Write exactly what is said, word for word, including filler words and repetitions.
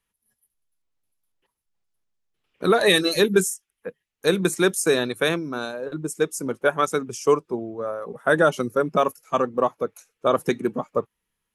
لا يعني البس البس لبس يعني فاهم، آه، البس لبس مرتاح مثلا، البس شورت و- وحاجه عشان فاهم تعرف تتحرك براحتك، تعرف تجري براحتك.